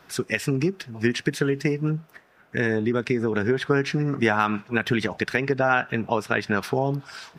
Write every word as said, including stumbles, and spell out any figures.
zu essen gibt, Wildspezialitäten, äh, Leberkäse oder Hirschröllchen. Wir haben natürlich auch Getränke da in ausreichender Form